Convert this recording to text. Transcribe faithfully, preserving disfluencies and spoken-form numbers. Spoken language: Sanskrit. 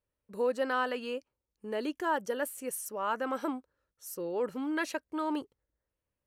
भोजनालये नलिकाजलस्य स्वादमहं सोढुं न शक्नोमि।